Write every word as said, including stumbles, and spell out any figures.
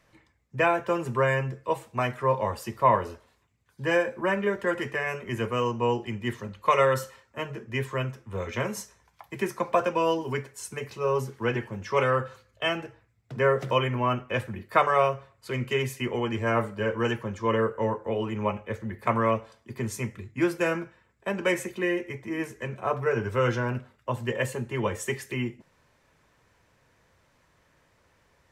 Dayton's brand of micro-R C cars. The Wrangler thirty ten is available in different colors and different versions. It is compatible with Snicklow's radio controller and their all-in-one F P V camera, so in case you already have the radio controller or all-in-one F P V camera, you can simply use them. And basically it is an upgraded version of the S N T Y sixty.